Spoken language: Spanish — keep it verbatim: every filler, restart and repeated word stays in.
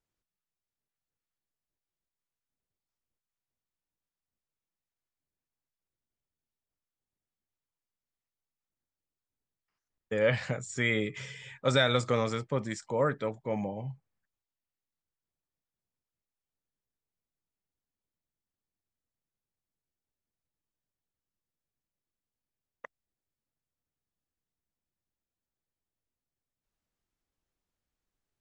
De verdad, sí. O sea, ¿los conoces por Discord o como?